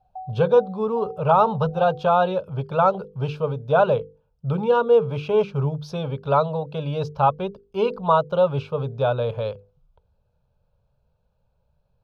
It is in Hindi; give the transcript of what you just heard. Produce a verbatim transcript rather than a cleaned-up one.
जगद्गुरु रामभद्राचार्य विकलांग विश्वविद्यालय दुनिया में विशेष रूप से विकलांगों के लिए स्थापित एकमात्र विश्वविद्यालय है।